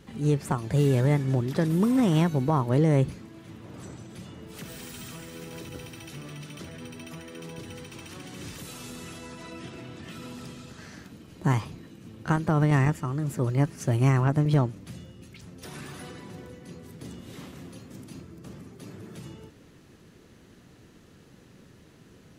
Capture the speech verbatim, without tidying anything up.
ยี่สิบสองทีเพื่อนหมุนจนเมื่อยครับผมบอกไว้เลยไปคอนโตไปก่อนครับสองหนึ่งศูนย์ครับสวยงามครับท่านผู้ชม